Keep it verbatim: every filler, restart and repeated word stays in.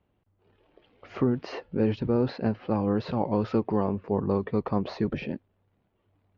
Fruits, vegetables and flowers are also grown for local consumption.